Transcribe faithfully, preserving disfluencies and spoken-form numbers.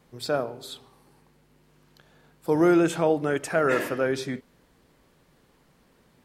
themselves. For rulers hold no terror for those who